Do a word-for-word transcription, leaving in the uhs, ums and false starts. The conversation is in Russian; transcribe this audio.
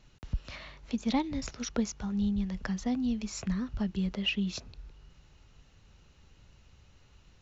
федеральная служба исполнения наказания весна победа жизнь